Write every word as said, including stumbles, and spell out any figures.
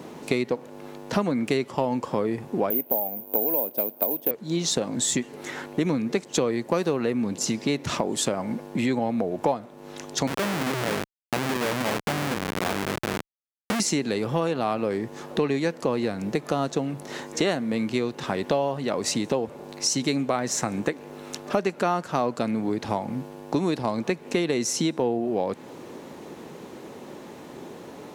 基督。他們既抗拒毀謗，保羅就抖着衣裳說：你們的罪歸到你們自己頭上，與我無干。從今以後，我要往我分明。於是離開那裏，到了一個人的家中，這人名叫提多猶士都，是敬拜神的。他的家靠近會堂，管會堂的基利斯布和